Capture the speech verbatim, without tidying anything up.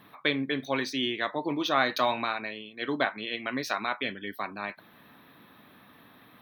เป็นเป็น policy ครับเพราะคุณผู้ชายจองมาในในรูปแบบนี้เองมันไม่สามารถเปลี่ยนเป็น refund ได้ครับ